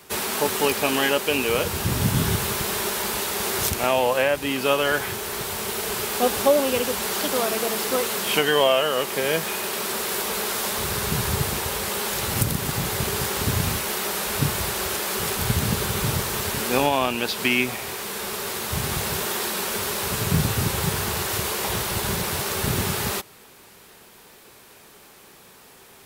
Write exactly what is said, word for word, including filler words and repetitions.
hopefully come right up into it. Now we'll add these other... Oh, hold on, we gotta get the sugar water, I gotta squirt. Sugar water, okay. Go on, Miss B.